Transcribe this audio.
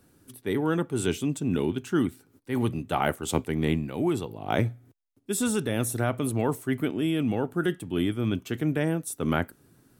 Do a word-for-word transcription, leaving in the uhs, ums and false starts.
They were in a position to know the truth. They wouldn't die for something they know is a lie. This is a dance that happens more frequently and more predictably than the chicken dance, the mac...